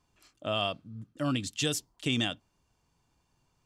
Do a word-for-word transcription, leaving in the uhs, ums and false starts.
Uh, earnings just came out